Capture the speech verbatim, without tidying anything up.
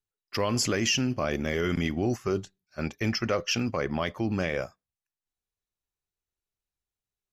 Translation by Naomi Woolford and introduction by Michael Mayer.